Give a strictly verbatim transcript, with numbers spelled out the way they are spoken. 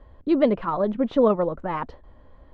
You've been to college, but she'll overlook that.